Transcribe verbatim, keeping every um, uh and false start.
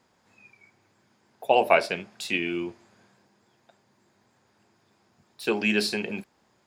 qualifies him to to lead us in, in